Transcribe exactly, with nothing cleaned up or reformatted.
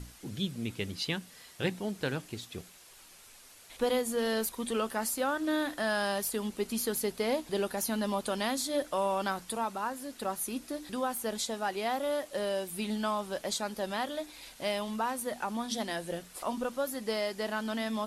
guides mécaniciens répondent à leurs questions. Perez Scooter Location, euh, c'est une petite société de location de motoneige. On a trois bases, trois sites, deux à Chevalière, euh, Villeneuve et Chantemerle, et une base à Montgenèvre. On propose des de randonnées